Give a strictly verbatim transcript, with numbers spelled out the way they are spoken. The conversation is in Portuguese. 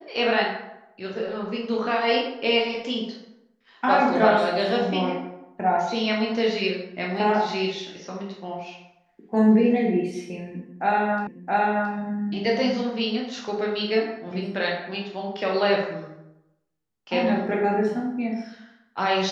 É branco. E o, re- o vinho do rei é tinto. Posso Ai, levar uma traz, por favor. garrafinha? Traz. Sim, é muito giro. É muito Tá giro e são muito bons. combinadíssimo. Ainda tens um vinho, desculpa, amiga, um vinho branco muito bom que é o Leve-me, que é Ah, não, bom. por acaso esse não conheço. Ai,